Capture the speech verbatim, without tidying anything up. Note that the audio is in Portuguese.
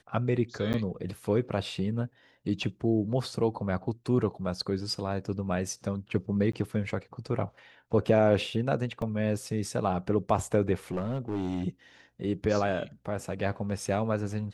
Sei. americano, ele foi pra China e, tipo, mostrou como é a cultura, como é as coisas lá e tudo mais. Então, tipo, meio que foi um choque cultural. Porque a China a gente começa, sei lá, pelo pastel de flango e, e pela, Sim. por essa guerra comercial, mas a gente